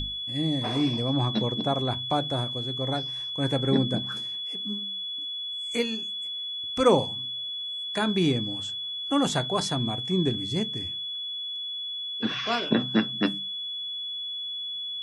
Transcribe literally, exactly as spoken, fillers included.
¿Eh? Ahí le vamos a cortar las patas a José Corral con esta pregunta. El PRO, Cambiemos, ¿no lo sacó a San Martín del billete?